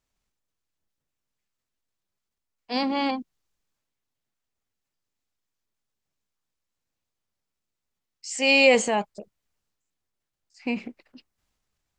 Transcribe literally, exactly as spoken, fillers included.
Ujú. Sí, exacto.